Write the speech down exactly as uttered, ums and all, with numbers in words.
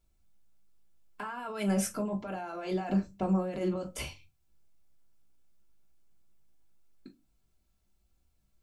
Ah, bueno, es como para bailar, para mover el bote.